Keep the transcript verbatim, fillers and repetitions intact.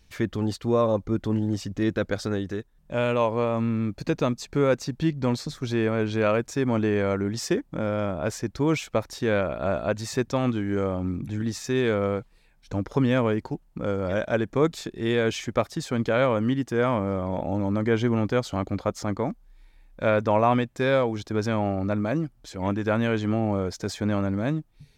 Fais ton histoire, un peu ton unicité, ta personnalité. Alors, euh, peut-être un petit peu atypique dans le sens où j'ai, j'ai arrêté moi, les, euh, le lycée euh, assez tôt. Je suis parti à, à, à dix-sept ans du, euh, du lycée. Euh, j'étais en première euh, éco euh, à, à l'époque. Et euh, je suis parti sur une carrière militaire euh, en, en engagé volontaire sur un contrat de cinq ans. Euh, dans l'armée de terre où j'étais basé en Allemagne, sur un des derniers régiments euh, stationnés en Allemagne.